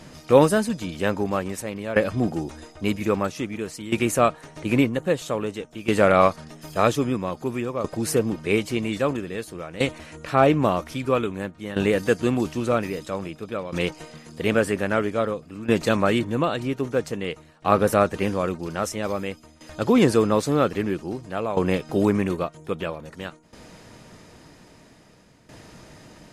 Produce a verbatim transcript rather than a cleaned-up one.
ဒေါ်အောင်ဆန်းစုကြည်ရန်ကုန်မှာရင်ဆိုင်နေရတဲ့အမှုကိုနေပြည်တော်မှာရွှေ့ပြီးတော့စီရေးကိစ္စဒီကနေ့နှစ်ဖက်ရှောက်လဲချက်ပြီးခဲ့ကြတာဒါရှိုးမြို့မှာကိုဗစ်ရောဂါကူးစက်မှုဘယ်အခြေအနေရောက်နေတယ်လဲဆိုတာနဲ့ထိုင်းမှာခီးသွွားလုပ်ငန်းပြန်လည်အသက်သွင်းဖို့ကြိုးစားနေတဲ့အကြောင်းတွေပြောပြပါမယ်။သတင်းပတ်စေကဏ္ဍတွေကတော့လူလူနဲ့ကျန်းမာရေးမြန်မာအရေးသုံးသပ်ချက်နဲ့အာကစားသတင်းလွှာတို့ကိုနားဆင်ရပါမယ်။အခုရင်ဆုံးနောက်ဆုံးရသတင်းတွေကိုနားလာအောင်နဲ့ကိုဝင်းမင်းတို့ကပြောပြပါမယ်ခင်ဗျာ။